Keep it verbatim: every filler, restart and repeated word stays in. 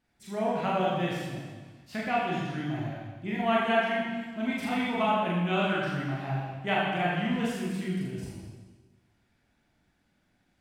Throw, how about this one? Check out this dream I had. You didn't like that dream? Let me tell you about another dream I had. Yeah, Dad, you listen to this one.